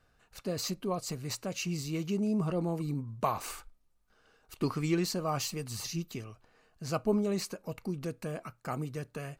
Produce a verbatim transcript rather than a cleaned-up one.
V té situaci vystačí s jediným hromovým bav. V tu chvíli se váš svět zřítil. Zapomněli jste, odkud jdete a kam jdete,